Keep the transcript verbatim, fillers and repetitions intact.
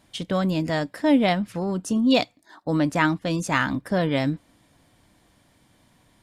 十多年的客人服务经验，我们将分享客人